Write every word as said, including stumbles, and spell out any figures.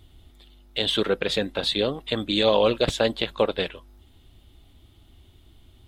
En su representación envió a Olga Sánchez Cordero.